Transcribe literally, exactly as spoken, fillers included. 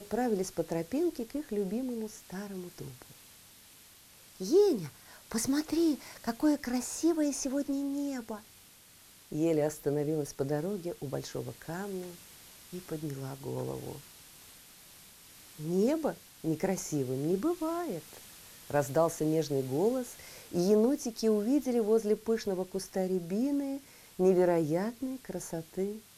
отправились по тропинке к их любимому старому дубу. «Еня, посмотри, какое красивое сегодня небо!» Еля остановилась по дороге у большого камня и подняла голову. «Небо некрасивым не бывает!» Раздался нежный голос, и енотики увидели возле пышного куста рябины невероятной красоты